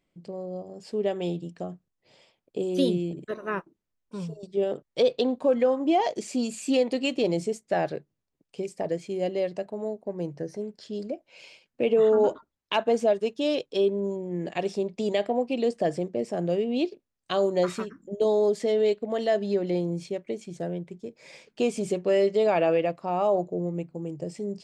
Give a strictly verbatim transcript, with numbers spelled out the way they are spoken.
toda Suramérica. Sí, es Eh, verdad. sí, Mm. yo, eh, en Colombia sí siento que tienes estar, que estar así de alerta como comentas en Chile, pero Ajá. a pesar de que en Argentina como que lo estás empezando a vivir, aún Ajá. así no se ve como la violencia precisamente que, que sí se puede llegar a ver acá o como me comentas en